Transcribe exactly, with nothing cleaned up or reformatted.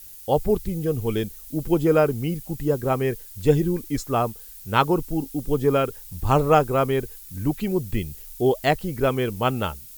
অপর তিনজন হলেন উপজেলার মীরকুটিয়া গ্রামের জহিরুল ইসলাম, নাগরপুর উপজেলার ভারড়া গ্রামের লুকিমউদ্দিন ও একই গ্রামের মান্নান